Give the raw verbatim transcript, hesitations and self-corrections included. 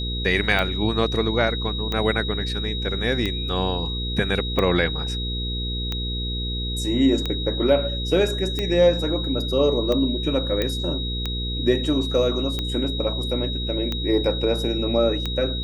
de irme a algún otro lugar con una buena conexión a internet y no tener problemas. Sí, espectacular. ¿Sabes que esta idea es algo que me ha estado rondando mucho la cabeza? De hecho, he buscado algunas opciones para justamente también eh, tratar de hacer el nómada digital.